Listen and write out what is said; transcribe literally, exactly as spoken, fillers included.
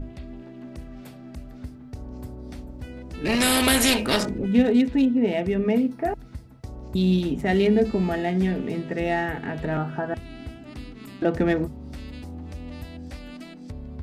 No, más bien cosas. Yo, yo soy ingeniería biomédica y saliendo como al año entré a, a trabajar a lo que me gusta.